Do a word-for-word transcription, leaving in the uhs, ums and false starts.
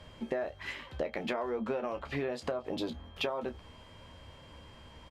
that that can draw real good on a computer and stuff, and just draw the